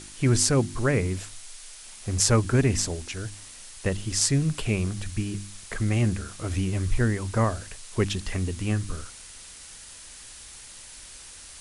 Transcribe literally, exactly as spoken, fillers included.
He was so brave and so good a soldier that he soon came to be commander of the imperial guard, which attended the emperor.